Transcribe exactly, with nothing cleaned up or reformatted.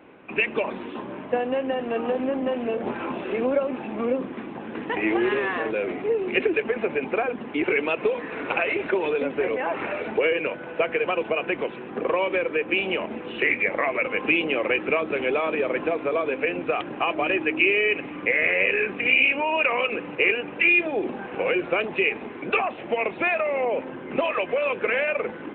Secos. No, no, no, no, no, no, no, no. Tiburón, tiburón. Es el defensa central y remató ahí como delantero. Bueno, saque de manos para Tecos. Robert de Piño. Sigue Robert de Piño. Retrasa en el área, rechaza la defensa. Aparece ¿quién? El tiburón. El Tibu. Joel Sánchez. dos por cero. No lo puedo creer.